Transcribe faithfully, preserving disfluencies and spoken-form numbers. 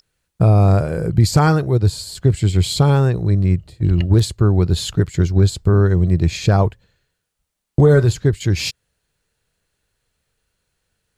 uh, be silent where the scriptures are silent. We need to whisper where the scriptures whisper, and we need to shout where the scriptures shout.